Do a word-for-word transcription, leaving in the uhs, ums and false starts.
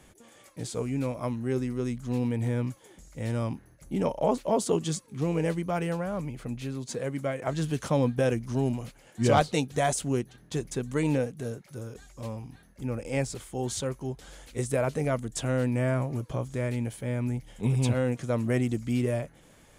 And so, you know, I'm really, really grooming him. And, um, you know, also just grooming everybody around me, from Jizzle to everybody. I've just become a better groomer. Yes. So I think that's what, to, to bring the, the, the um, you know, the answer full circle, is that I think I've returned now with Puff Daddy and the family. Mm-hmm. Returned because I'm ready to be that.